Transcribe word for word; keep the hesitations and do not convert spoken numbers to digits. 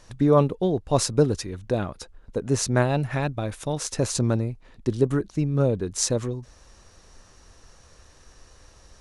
beyond all possibility of doubt that this man had by false testimony deliberately murdered several